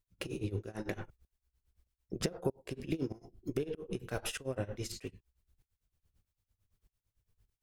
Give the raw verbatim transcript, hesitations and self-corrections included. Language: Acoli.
ki i Uganda. Jacob Kiplimo bedo i Kapchorwa District.